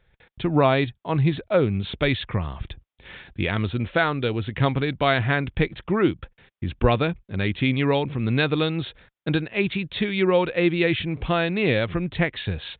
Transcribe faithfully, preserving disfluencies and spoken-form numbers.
to ride on his own spacecraft. The Amazon founder was accompanied by a hand-picked group, his brother, an eighteen-year-old from the Netherlands, and an eighty-two-year-old aviation pioneer from Texas,